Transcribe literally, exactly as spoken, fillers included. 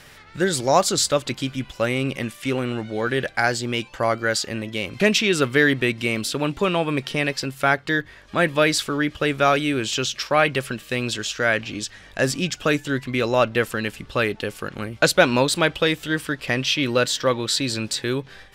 There's lots of stuff to keep you playing and feeling rewarded as you make progress in the game. Kenshi is a very big game, so when putting all the mechanics in factor, my advice for replay value is just try different things or strategies, as each playthrough can be a lot different if you play it differently. I spent most of my playthrough for Kenshi Let's Struggle Season two,